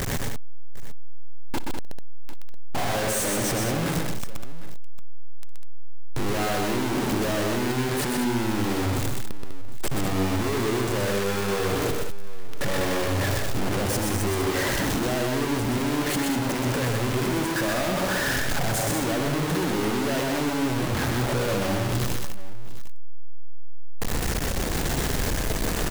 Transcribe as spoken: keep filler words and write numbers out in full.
a essência, né? E aí, e aí que, que beleza, é, é, não posso dizer, e aí eles viram que tenta replicar as piadas do primeiro, e aí não pera não.